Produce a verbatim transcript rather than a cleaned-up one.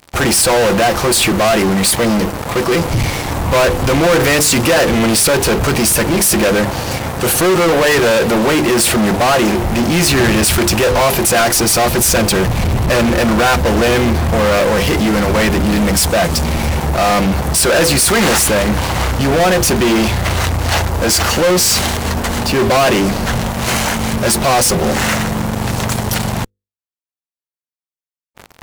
pretty solid that close to your body when you're swinging it quickly. But the more advanced you get, and when you start to put these techniques together, the further away the, the weight is from your body, the easier it is for it to get off its axis, off its center, and, and wrap a limb or, uh, or hit you in a way that you didn't expect. Um, so as you swing this thing, you want it to be as close to your body as possible.